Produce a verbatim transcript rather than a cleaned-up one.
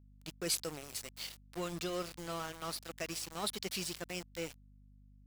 di questo mese. Buongiorno al nostro carissimo ospite, fisicamente